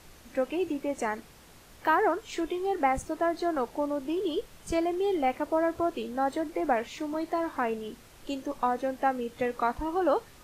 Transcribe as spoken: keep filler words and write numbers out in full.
পুত্রকেই দিতে চান, কারণ শুটিংয়ের ব্যস্ততার জন্য কোনো দিনই ছেলেমেয়ের লেখাপড়ার প্রতি নজর দেবার সময় তার হয়নি। কিন্তু অজন্তা মিত্রের কথা হলো